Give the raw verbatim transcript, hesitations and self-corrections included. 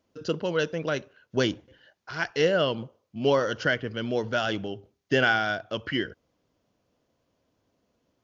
to the point where they think like, wait, I am more attractive and more valuable than I appear.